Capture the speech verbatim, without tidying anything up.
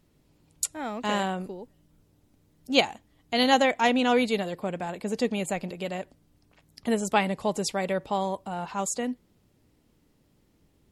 Oh, okay, um, cool. Yeah. And another, I mean, I'll read you another quote about it because it took me a second to get it. And this is by an occultist writer, Paul uh, Houston.